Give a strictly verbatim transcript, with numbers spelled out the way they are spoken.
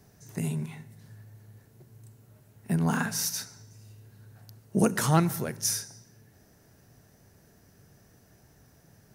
thing. And last, what conflict